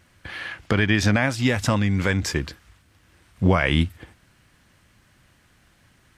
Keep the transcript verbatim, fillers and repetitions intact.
But it is an as yet uninvented way